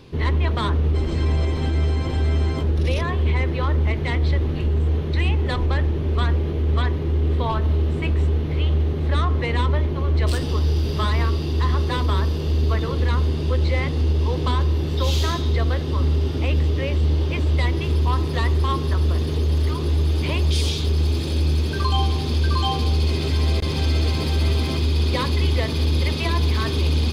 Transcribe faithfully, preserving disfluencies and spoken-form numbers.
धन्यवाद। May I have your attention please? Train number one one four six three from Verawal to Jabalpur via Ahmedabad, Vadodara, Ujjain, Bhopal, Somnath, Jabalpur Express is standing on platform number two. Thank you. यात्रीगण कृपया ध्यान दें,